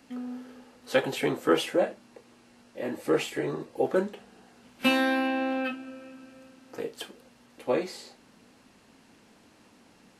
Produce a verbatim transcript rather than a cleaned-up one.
second string first fret, and first string opened. Play it tw twice.